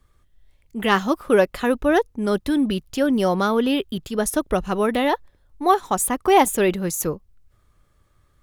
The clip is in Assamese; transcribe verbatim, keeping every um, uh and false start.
গ্ৰাহক সুৰক্ষাৰ ওপৰত নতুন বিত্তীয় নিয়মাৱলীৰ ইতিবাচক প্ৰভাৱৰ দ্বাৰা মই সঁচাকৈয়ে আচৰিত হৈছোঁ।